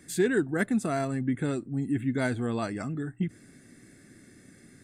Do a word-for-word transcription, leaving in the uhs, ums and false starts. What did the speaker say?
considered reconciling because when, if you guys were a lot younger, he